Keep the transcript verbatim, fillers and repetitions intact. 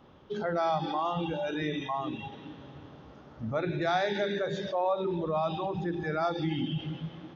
खड़ा मांग अरे मांग, भर जाएगा कशकौल मुरादों से तेरा भी,